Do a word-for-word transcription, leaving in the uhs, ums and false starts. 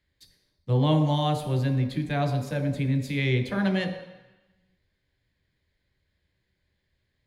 The lone loss was in the two thousand seventeen N C double A tournament